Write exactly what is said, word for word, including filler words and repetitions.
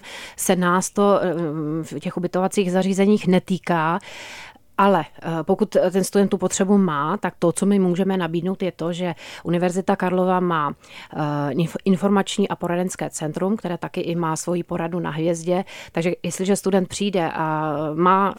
se nás to v těch ubytovacích zařízeních netýká. Ale pokud ten student tu potřebu má, tak to, co my můžeme nabídnout, je to, že Univerzita Karlova má informační a poradenské centrum, které taky i má svoji poradu na Hvězdě. Takže jestliže student přijde a má